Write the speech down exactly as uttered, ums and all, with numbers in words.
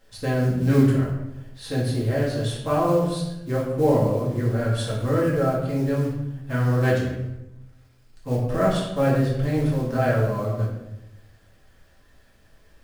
Stand neutral. Since he has espoused your quarrel, you have subverted our kingdom and religion. Oppressed by this painful dialogue,